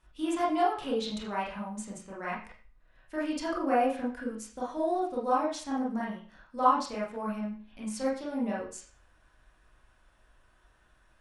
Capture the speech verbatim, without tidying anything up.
He has had no occasion to write home since the wreck, for he took away from Coots the whole of the large sum of money lodged there for him in circular notes